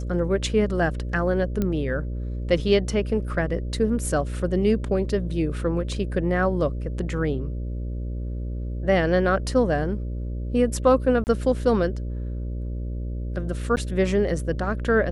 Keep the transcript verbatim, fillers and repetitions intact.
under which he had left Alan at the Mere, that he had taken credit to himself for the new point of view from which he could now look at the dream. Then, and not till then, he had spoken of the fulfillment of the first vision as the doctor at